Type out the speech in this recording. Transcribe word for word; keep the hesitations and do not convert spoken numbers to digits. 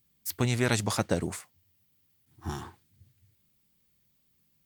sponiewierać bohaterów. Hmm.